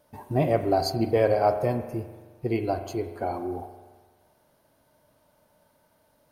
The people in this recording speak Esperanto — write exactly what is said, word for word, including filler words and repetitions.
Ne eblas libere atenti pri la ĉirkaŭo.